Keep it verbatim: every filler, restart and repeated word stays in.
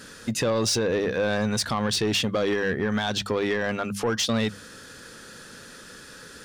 details uh, uh, in this conversation about your, your magical year, and unfortunately